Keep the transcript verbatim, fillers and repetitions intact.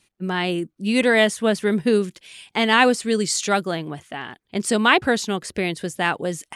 My uterus was removed, and I was really struggling with that. And so my personal experience was that was